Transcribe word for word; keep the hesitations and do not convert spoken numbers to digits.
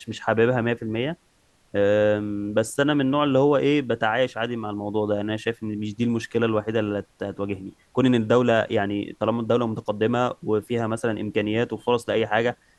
مش حاببها مية في المية. أم، بس انا من النوع اللي هو ايه بتعايش عادي مع الموضوع ده. يعني انا شايف ان مش دي المشكله الوحيده اللي هت- هتواجهني، كون ان الدوله يعني طالما الدوله متقدمه وفيها مثلا امكانيات وفرص لاي حاجه،